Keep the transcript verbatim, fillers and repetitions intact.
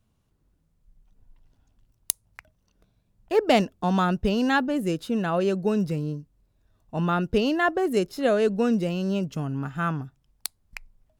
Eben Ɔmanpanyin Abedzekyir na ɔyɛ Gonjanyin. Ɔmanpanyin Abedzekyir a ɔyɛ Gonjanyin nye John Mahama.